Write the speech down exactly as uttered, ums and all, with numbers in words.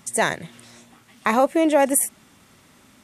It's done. I hope you enjoyed this